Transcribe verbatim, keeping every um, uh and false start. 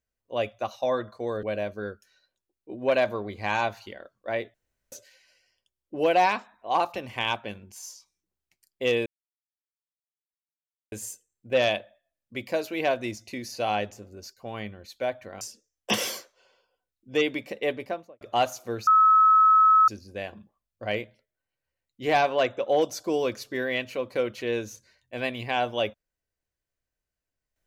like the hardcore, whatever, whatever we have here, right? What af- often happens is, is that because we have these two sides of this coin or spectrum, they bec- it becomes like us versus them, right? You have like the old school experiential coaches, and then you have like